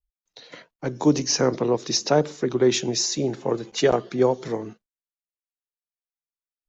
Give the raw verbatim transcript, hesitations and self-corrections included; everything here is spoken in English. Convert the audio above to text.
A good example of this type of regulation is seen for the T R P operon.